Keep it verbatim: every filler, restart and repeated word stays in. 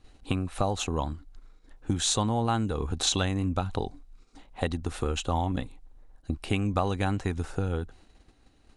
King Falseron, whose son Orlando had slain in battle, headed the first army, and King Ballagante the third.